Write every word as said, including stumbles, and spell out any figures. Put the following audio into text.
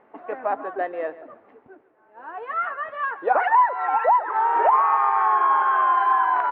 ¿Qué pasa, Daniel? Ja, ja, weiter! Ja!